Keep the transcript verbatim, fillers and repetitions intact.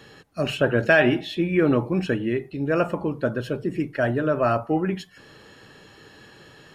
El secretari, sigui o no conseller, tindrà la facultat de certificar i elevar a públics